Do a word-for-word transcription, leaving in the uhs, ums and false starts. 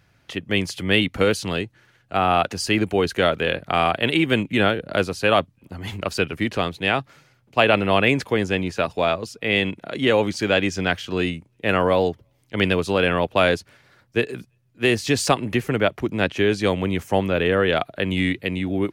it means to me personally uh, to see the boys go out there. Uh, and even, you know, as I said, I, I mean, I've said it a few times now, played under nineteens, Queensland, New South Wales. And, uh, yeah, obviously that isn't actually N R L. I mean, there was a lot of N R L players. There, there's just something different about putting that jersey on when you're from that area and you and you